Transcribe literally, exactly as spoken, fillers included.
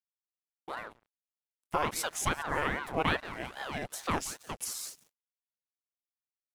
Five, six, seven, eight, twenty. It's just, it's...